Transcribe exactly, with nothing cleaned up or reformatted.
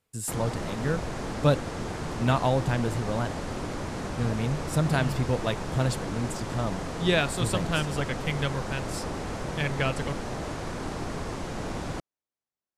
is slow to anger, but not all the time does he relent. You know what I mean? Sometimes people, like, punishment needs to come. Yeah, so sometimes, things. like, a kingdom repents, and God's like, okay,